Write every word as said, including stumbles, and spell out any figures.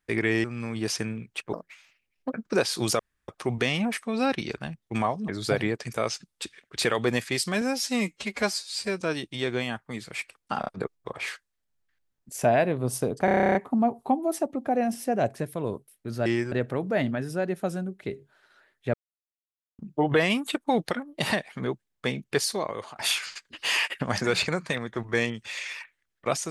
segredo não ia ser, tipo, se eu pudesse usar pro bem, eu acho que eu usaria, né? Pro mal, mas usaria tentar ti- tirar o benefício, mas assim, o que que a sociedade ia ganhar com isso? Acho que nada, eu acho. Sério, você. Ca- Como, como você aplicaria na sociedade? Que você falou, E usaria para o bem, mas usaria fazendo o quê? Já... o bem, tipo, pra mim, é meu bem pessoal, eu acho. Mas acho que não tem muito bem pra